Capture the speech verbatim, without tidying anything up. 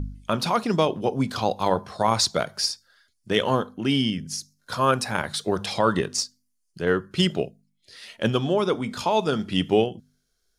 I'm talking about what we call our prospects. They aren't leads, contacts, or targets. They're people. And the more that we call them people,